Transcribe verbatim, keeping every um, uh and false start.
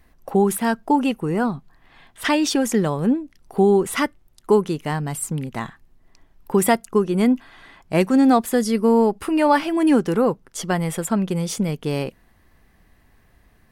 고사꼬기고요. 사이시옷을 넣은 고삿고기가 맞습니다. 고삿고기는 애구는 없어지고 풍요와 행운이 오도록 집안에서 섬기는 신에게